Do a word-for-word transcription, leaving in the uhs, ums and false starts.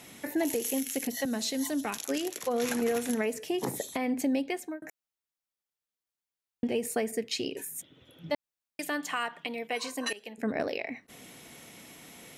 From the bacon to cook the mushrooms and broccoli, boil your noodles and rice cakes, and to make this more a slice of cheese. Then cheese on top and your veggies and bacon from earlier.